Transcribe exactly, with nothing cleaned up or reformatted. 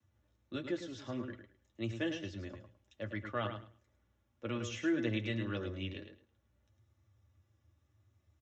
Lucas was hungry, and he finished his meal, every crumb, but it was true that he didn't really need it.